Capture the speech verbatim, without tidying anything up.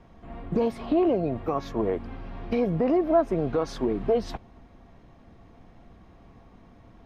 There's healing in God's word. There's deliverance in God's word. There's